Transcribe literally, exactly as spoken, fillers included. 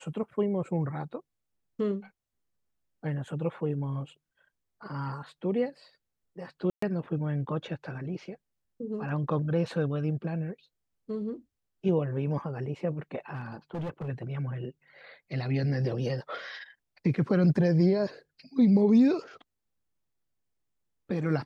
nosotros fuimos un rato, Mm. pues nosotros fuimos a Asturias, de Asturias nos fuimos en coche hasta Galicia Ujú, para un congreso de wedding planners ujú. y volvimos a Galicia porque a Asturias porque teníamos el, el avión desde Oviedo. Así que fueron tres días muy movidos, pero las